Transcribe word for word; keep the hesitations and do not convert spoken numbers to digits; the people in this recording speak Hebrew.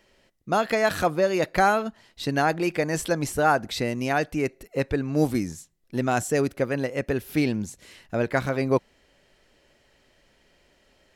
מרק היה חבר יקר שנהג להיכנס למשרד כשניהלתי את אפל מוביז. למעשה הוא התכוון לאפל פילמס, אבל ככה רינגו